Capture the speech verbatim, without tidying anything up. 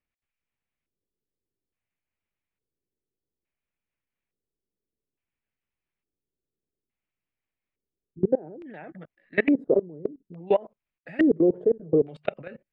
نعم، نعم. لدي سؤال مهم، هو هل البلوكتشين هو المستقبل؟